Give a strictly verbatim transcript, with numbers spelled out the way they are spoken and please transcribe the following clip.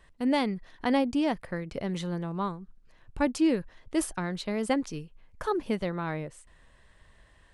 And then an idea occurred to M. Gillenormand. "Pardieu, this armchair is empty. Come hither, Marius."